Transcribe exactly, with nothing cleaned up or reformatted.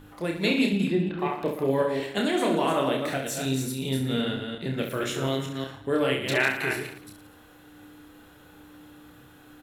Like, maybe he didn't talk before, and there's a lot of, like, cutscenes in the in the first one where, like, Jack is...